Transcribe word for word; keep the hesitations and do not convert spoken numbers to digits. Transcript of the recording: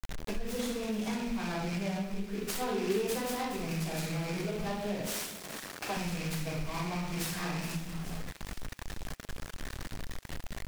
The position in the empire of him who could tell you is a dragon ceremony. Look at this. Something from Almighty Time.